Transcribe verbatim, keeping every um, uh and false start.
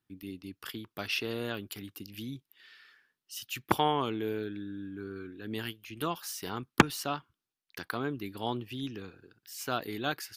des, des prix pas chers, une qualité de vie. Si tu prends le- le- l'Amérique du Nord, c'est un peu ça. Tu as quand même des grandes villes, euh, ça et là, que ce